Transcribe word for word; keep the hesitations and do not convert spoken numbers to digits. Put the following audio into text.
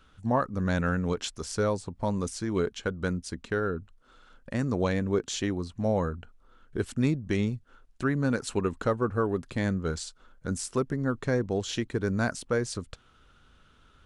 marked the manner in which the sails upon the Sea Witch had been secured, and the way in which she was moored. If need be, three minutes would have covered her with canvas, and slipping her cable she could in that space of time